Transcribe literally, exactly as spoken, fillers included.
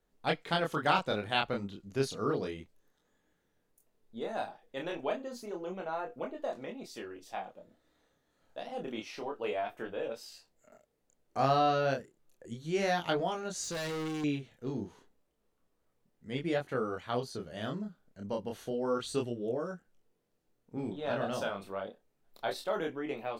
I kind of forgot that it happened this early. Yeah, and then when does the Illuminati... When did that miniseries happen? That had to be shortly after this. Uh, yeah, I want to say... Ooh. Maybe after House of M, but before Civil War? Ooh, yeah, I don't that know. Sounds right. I started reading House